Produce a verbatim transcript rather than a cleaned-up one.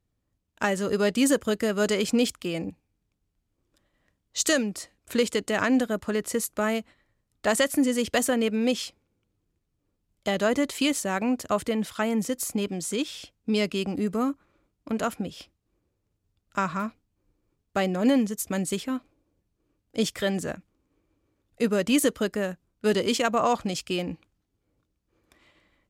Also über diese Brücke würde ich nicht gehen. Stimmt, pflichtet der andere Polizist bei, da setzen Sie sich besser neben mich. Er deutet vielsagend auf den freien Sitz neben sich, mir gegenüber und auf mich. Aha, bei Nonnen sitzt man sicher? Ich grinse. Über diese Brücke würde ich aber auch nicht gehen.